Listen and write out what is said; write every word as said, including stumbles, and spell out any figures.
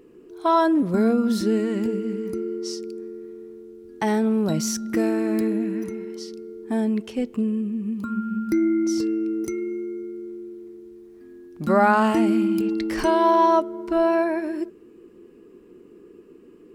on roses and whiskers and kittens, bright copper